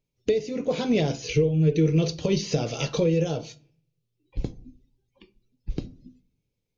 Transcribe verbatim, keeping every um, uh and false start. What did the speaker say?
Beth yw'r gwahaniaeth rhwng y diwrnod poethaf ac oeraf?